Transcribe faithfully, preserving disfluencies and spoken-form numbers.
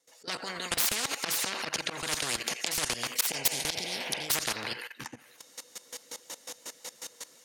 La condonació es fa a títol gratuït, és a dir, sense haver-hi res a canvi.